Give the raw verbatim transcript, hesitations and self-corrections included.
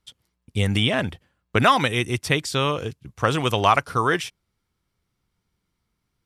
in the end. But no, man, it, it takes a, a president with a lot of courage